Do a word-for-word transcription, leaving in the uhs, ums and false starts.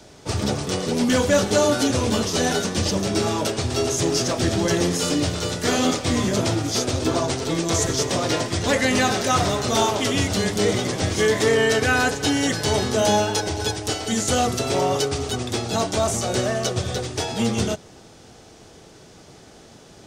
O meu Verdão virou manchete de jornal. Sou chapecoense, campeão estadual. Em nossa história vai ganhar carnaval. E guerreiras, guerreiras de contar, pisando forte na passarela, menina.